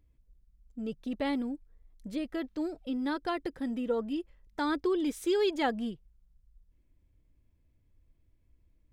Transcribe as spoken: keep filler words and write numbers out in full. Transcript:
निक्की भैनु, जेकर तूं इन्ना घट्ट खंदी रौह्गी तां तूं लिस्सी होई जाह्गी।